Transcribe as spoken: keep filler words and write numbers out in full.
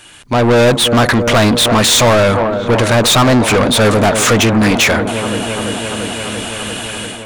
My words, my complaints, my sorrow would have had some influence over that frigid nature.